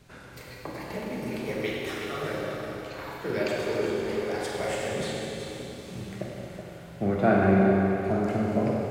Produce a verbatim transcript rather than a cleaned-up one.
I think we can get big comment after that's closed and ask questions. One more time, any comment from the public?